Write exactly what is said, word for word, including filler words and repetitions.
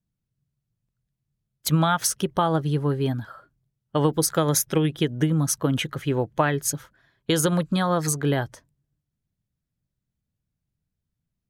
Тьма вскипала в его венах, выпускала струйки дыма с кончиков его пальцев и замутняла взгляд.